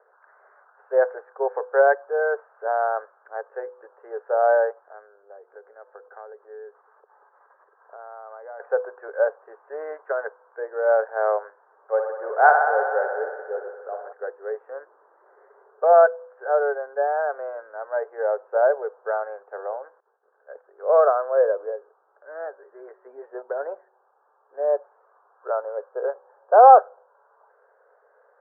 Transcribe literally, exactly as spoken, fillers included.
After school for practice, um, I take the T S I. I'm like looking up for colleges. Um, I got accepted to S T C, trying to figure out how what to do after I graduate because it's almost graduation. But other than that, I mean, I'm right here outside with Brownie and Tyrone. Let's see. Hold on, wait up, guys. Let's see. Do you see you see Brownie? That's Brownie right there. Tyrone!